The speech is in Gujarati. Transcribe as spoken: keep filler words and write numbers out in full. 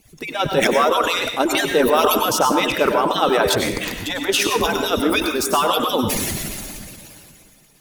ગણપતિના તહેવારોને અન્ય તહેવારોમાં સામેલ કરવામાં આવ્યા છે જે વિશ્વભરના વિવિધ વિસ્તારોમાં